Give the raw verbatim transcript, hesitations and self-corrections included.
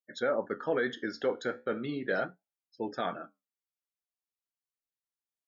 The director of the college is Doctor Fahmida Sultana.